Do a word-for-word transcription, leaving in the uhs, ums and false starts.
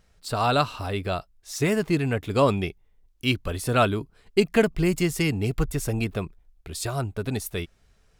చాలా హాయిగా, సేదతీరినట్లుగా ఉంది, ఈ పరిసరాలు, ఇక్కడ ప్లే చేసే నేపథ్య సంగీతం ప్రశాంతతనిస్తాయి.